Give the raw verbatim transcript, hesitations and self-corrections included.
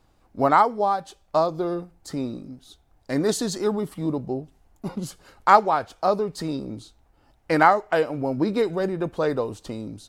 When I watch other teams, and this is irrefutable, I watch other teams, and I, I when we get ready to play those teams,